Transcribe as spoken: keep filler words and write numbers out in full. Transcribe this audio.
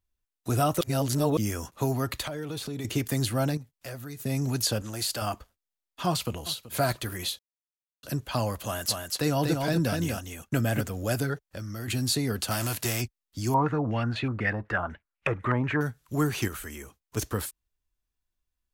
Without the elves know you, who work tirelessly to keep things running, everything would suddenly stop. Hospitals, Hospitals. factories, and power plants, plants. they all they depend, all depend on, you. on you. No matter the weather, emergency, or time of day, you're the ones who get it done. At Grainger, we're here for you with prof-